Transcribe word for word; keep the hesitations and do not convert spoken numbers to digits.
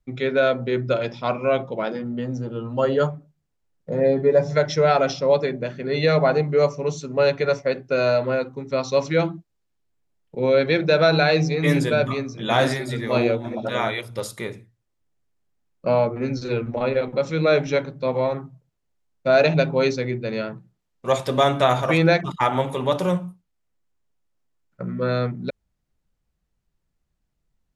كده بيبدأ يتحرك وبعدين بينزل المية. آه، بيلففك شوية على الشواطئ الداخلية وبعدين بيقف في نص المية كده في حتة مية تكون فيها صافية. وبيبدأ بقى اللي عايز ينزل ينزل بقى بقى بينزل اللي عايز بننزل ينزل المية يعوم بتاع وكده. يغطس كده. اه بننزل المية بيبقى في لايف جاكيت طبعا. فرحلة كويسة جدا يعني. رحت بقى انت وفي رحت هناك حمام كليوباترا؟ حمام.